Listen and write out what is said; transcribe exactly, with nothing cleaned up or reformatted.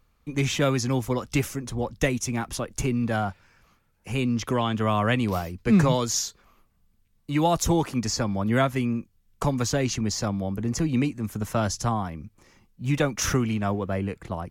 this show is an awful lot different to what dating apps like Tinder, Hinge, Grindr are anyway, because mm. you are talking to someone, you're having conversation with someone, but until you meet them for the first time, you don't truly know what they look like.